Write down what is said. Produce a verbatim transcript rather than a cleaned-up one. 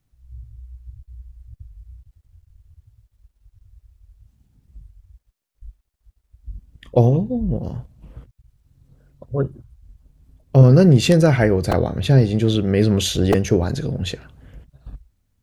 哦，我哦，那你现在还有在玩吗？现在已经就是没什么时间去玩这个东西了。